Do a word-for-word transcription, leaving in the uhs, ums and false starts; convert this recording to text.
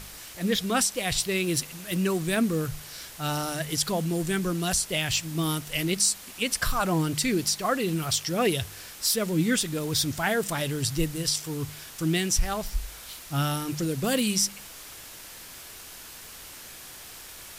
And this mustache thing is in November. Uh, it's called Movember Mustache Month, and it's it's caught on too. It started in Australia several years ago with some firefighters did this for, for men's health, um, for their buddies.